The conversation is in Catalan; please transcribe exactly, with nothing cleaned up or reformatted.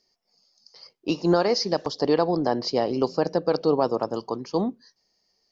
Ignore si la posterior abundància i l'oferta pertorbadora del consum